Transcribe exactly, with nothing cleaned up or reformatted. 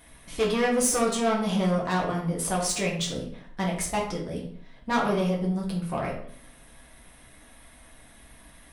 The figure of a soldier on the hill outlined itself strangely, unexpectedly, not where they had been looking for it.